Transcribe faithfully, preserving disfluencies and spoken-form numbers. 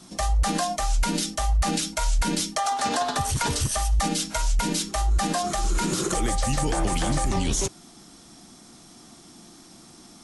Colectivo Oriente Music.